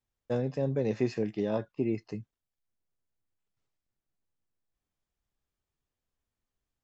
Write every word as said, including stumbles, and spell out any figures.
También tiene el beneficio del que ya adquiriste.